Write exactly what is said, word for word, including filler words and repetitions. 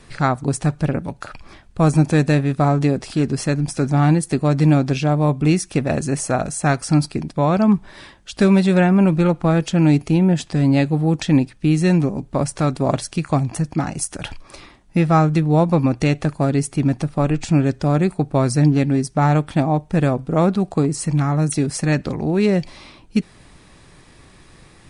Avgusta prvog. Poznato je da je Vivaldi od hiljadu sedamsto dvanaeste. godine održavao bliske veze sa saksonskim dvorom, što je u međuvremenu bilo pojačano i time što je njegov učenik Pisendl postao dvorski koncertmajstor. Vivaldi u oba moteta koristi metaforičnu retoriku pozajmljenu iz barokne opere o brodu koji se nalazi u sred oluje